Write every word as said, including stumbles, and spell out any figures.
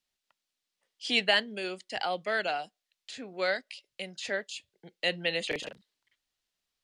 He then moved to Alberta to work in church administration.